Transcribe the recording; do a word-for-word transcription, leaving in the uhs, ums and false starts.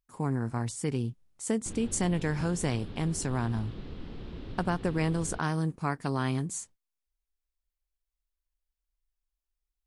corner of our city, said State Senator Jose M. Serrano. About the Randall's Island Park Alliance?